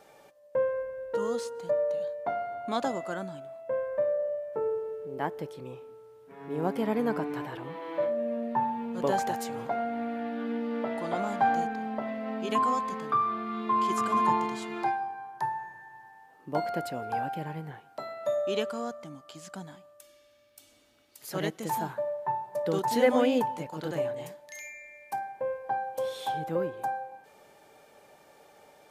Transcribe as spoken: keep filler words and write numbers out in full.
どうしてってまだわからないの？だって君見分けられなかっただろ。私たちはこの前のデート入れ替わってたの気づかなかったでしょ。僕たちを見分けられない。入れ替わっても気づかない。それってさ、どっちでもいいってことだよね。ひどい。